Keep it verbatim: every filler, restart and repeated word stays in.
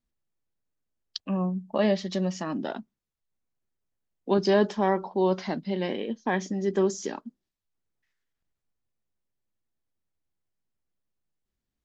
嗯，我也是这么想的。我觉得图尔库、坦佩雷、赫尔辛基都行。